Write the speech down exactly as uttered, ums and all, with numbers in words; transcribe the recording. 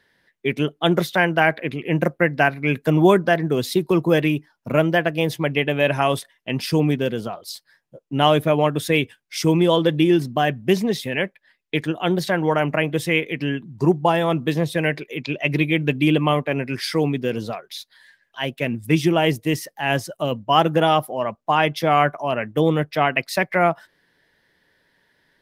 It'll understand that, it'll interpret that, it'll convert that into a S Q L query, run that against my data warehouse, and show me the results. Now, if I want to say, show me all the deals by business unit, it'll understand what I'm trying to say. It'll group by on business unit, it'll aggregate the deal amount, and it'll show me the results. I can visualize this as a bar graph or a pie chart or a donut chart, et cetera.